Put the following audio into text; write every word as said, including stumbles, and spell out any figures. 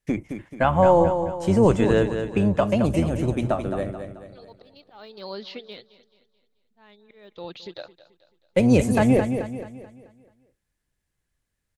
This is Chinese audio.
然后其实我觉得冰岛，哎，你之前有去过冰岛对不对？我比你早一年，我是去年三月多去的。哎，你也是三月？